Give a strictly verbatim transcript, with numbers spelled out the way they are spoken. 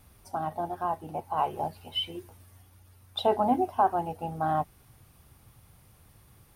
مردان قبیله فریاد کشید: چگونه میتوانید این مرد